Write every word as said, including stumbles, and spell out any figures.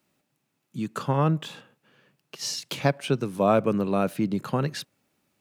you can't capture the vibe on the live feed. You can't explain